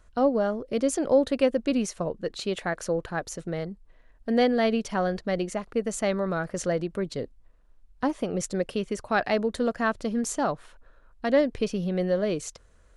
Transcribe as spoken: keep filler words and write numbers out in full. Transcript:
Oh well, it isn't altogether Biddy's fault that she attracts all types of men. And then Lady Tallant made exactly the same remark as Lady Bridget. I think Mister Macheath is quite able to look after himself. I don't pity him in the least.